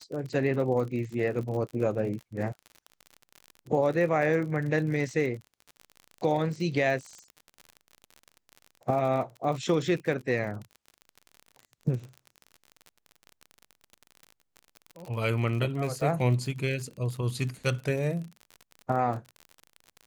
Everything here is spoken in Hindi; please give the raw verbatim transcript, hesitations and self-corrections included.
सर चलिए, तो बहुत इजी है, तो बहुत ही ज्यादा इजी है। पौधे वायुमंडल में से कौन सी गैस आ, अवशोषित करते हैं? वायुमंडल बता में से बता। कौन सी गैस अवशोषित करते हैं? हाँ।